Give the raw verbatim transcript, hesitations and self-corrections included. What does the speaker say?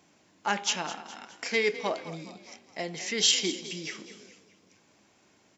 Acar, Clay Pot Mee and Fish Head Bee Hoon